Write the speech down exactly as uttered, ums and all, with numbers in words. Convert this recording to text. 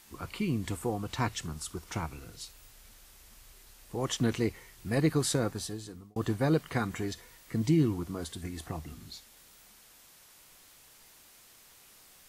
who are keen to form attachments with travellers. Fortunately, medical services in the more developed countries can deal with most of these problems.